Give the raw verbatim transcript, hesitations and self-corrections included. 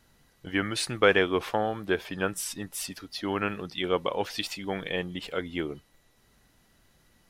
Wir müssen bei der Reform der Finanzinstitutionen und ihrer Beaufsichtigung ähnlich agieren.